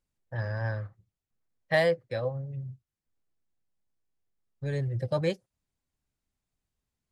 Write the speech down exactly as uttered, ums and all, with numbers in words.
À, thế kiểu violin thì tôi có biết.